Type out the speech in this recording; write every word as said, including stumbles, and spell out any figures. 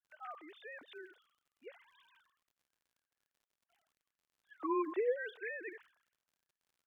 obvious answer. Yes. Who dares panic?